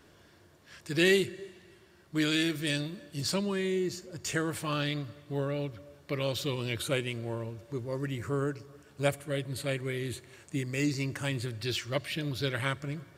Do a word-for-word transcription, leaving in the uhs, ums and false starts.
Today, we live in, in some ways, a terrifying world, but also an exciting world. We've already heard, left, right, and sideways, the amazing kinds of disruptions that are happening.